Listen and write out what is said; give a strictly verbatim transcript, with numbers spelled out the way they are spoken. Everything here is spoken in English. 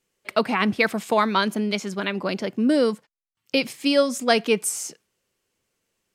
okay, I'm here for four months and this is when I'm going to like move. It feels like it's